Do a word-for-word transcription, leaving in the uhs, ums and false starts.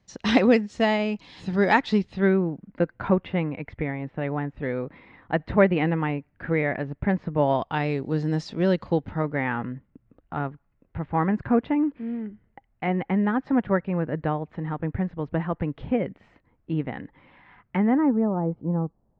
I would say through actually through the coaching experience that I went through uh, toward the end of my career as a principal, I was in this really cool program of performance coaching, mm. and and not so much working with adults and helping principals, but helping kids even. And then I realized, you know,